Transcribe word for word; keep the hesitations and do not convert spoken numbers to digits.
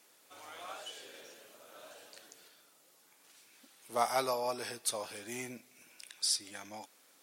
و علی آله طاهرین سیما